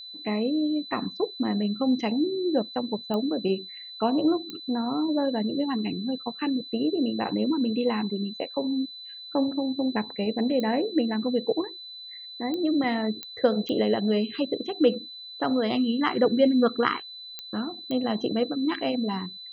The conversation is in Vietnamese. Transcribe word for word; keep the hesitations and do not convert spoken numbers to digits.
cái cảm xúc mà mình không tránh được trong cuộc sống. Bởi vì có những lúc nó rơi vào những cái hoàn cảnh hơi khó khăn một tí thì mình bảo nếu mà mình đi làm thì mình sẽ không không không không gặp cái vấn đề đấy, mình làm công việc cũ ấy. Đấy, nhưng mà thường chị lại là người hay tự trách mình, xong rồi anh ấy lại động viên ngược lại. Đó, nên là chị mới nhắc em là